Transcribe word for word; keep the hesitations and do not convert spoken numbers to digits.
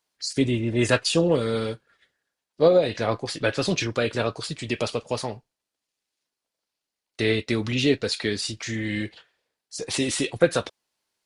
Tu fais des, des actions. euh, Ouais, ouais, avec les raccourcis. Bah, de toute façon, tu joues pas avec les raccourcis, tu dépasses pas trois cents. T'es, t'es obligé parce que si tu. C'est, c'est, c'est- en fait, ça